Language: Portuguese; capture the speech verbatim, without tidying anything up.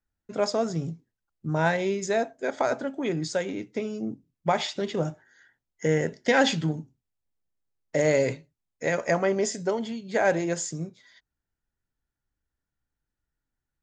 entrar sozinho. Mas é, é, é tranquilo, isso aí tem bastante lá. É, tem as dunas. É, é, é uma imensidão de, de areia, assim.